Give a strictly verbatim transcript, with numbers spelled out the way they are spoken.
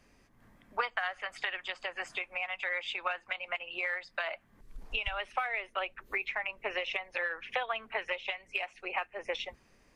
with us instead of just as a student manager as she was many, many years. But, you know, as far as like returning positions or filling positions, yes, we have positions